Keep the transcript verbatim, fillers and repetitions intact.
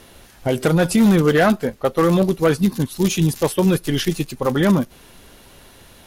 Альтернативные варианты, которые могут возникнуть в случае неспособности решить эти проблемы,